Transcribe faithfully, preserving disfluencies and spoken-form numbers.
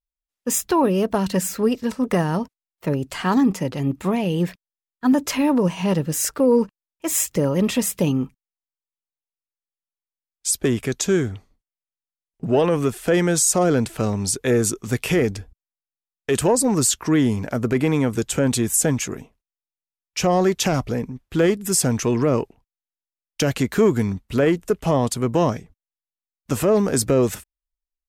The story about a sweet little girl, very talented and brave, and the terrible head of a school is still interesting. Speaker two. One of the famous silent films is The Kid. It was on the screen at the beginning of the twentieth century. Charlie Chaplin played the central role. Jackie Coogan played the part of a boy. The film is both